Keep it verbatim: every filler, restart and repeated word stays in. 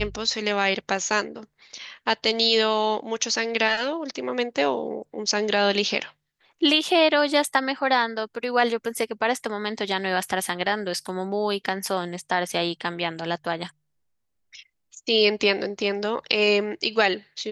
tiempo se le va a ir pasando. ¿Ha tenido mucho sangrado últimamente o un sangrado ligero? Ligero, ya está mejorando, pero igual yo pensé que para este momento ya no iba a estar sangrando. Es como muy cansón estarse ahí cambiando la toalla. Sí, entiendo, entiendo. Em, igual, si